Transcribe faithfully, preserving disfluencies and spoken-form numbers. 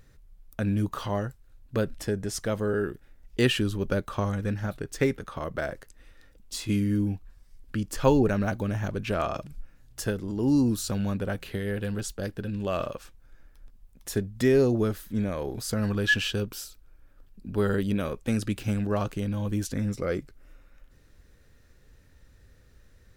a new car, but to discover issues with that car, then have to take the car back, to be told I'm not going to have a job, to lose someone that I cared and respected and loved, to deal with, you know, certain relationships where, you know, things became rocky and all these things. Like,